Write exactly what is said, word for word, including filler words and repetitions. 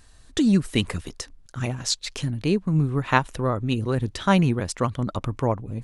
"What do you think of it?" I asked Kennedy when we were half through our meal at a tiny restaurant on Upper Broadway.